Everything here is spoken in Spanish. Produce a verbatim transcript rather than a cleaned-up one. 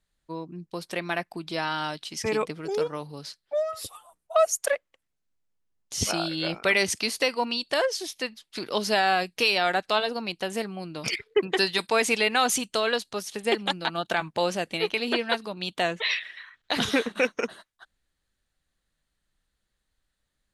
Un postre maracuyá o cheesecake Pero de un, frutos rojos. un solo postre. Sí, pero Varga. es que usted gomitas, usted, o sea, ¿qué? Ahora todas las gomitas del mundo. Entonces yo puedo decirle, no, sí, todos los postres del mundo, no, tramposa, tiene que elegir unas gomitas.